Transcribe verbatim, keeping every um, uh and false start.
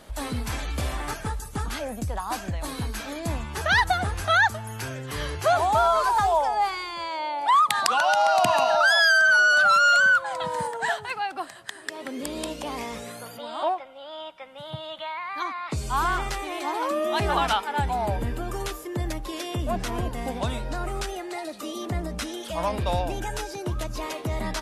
아, 이거 밑에 나와준다, 영상. 음. 오, 상큼해. 아이고, 아이고. 어? 아, 아, 이거 알아. 어. 아니, 잘한다.